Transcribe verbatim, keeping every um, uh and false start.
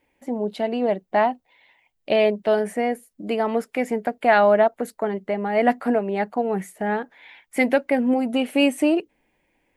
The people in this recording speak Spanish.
y mucha libertad. Entonces, digamos que siento que ahora, pues con el tema de la economía como está, siento que es muy difícil